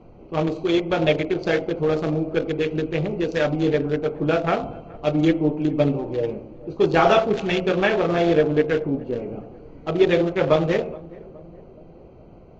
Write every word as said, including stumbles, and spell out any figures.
तो हम इसको एक बार नेगेटिव साइड पे थोड़ा सा मूव करके देख लेते हैं। जैसे अभी ये रेगुलेटर खुला था, अब ये टोटली बंद हो गया है। इसको ज्यादा पुश नहीं करना है वरना ये रेगुलेटर टूट जाएगा। अब ये रेगुलेटर बंद है,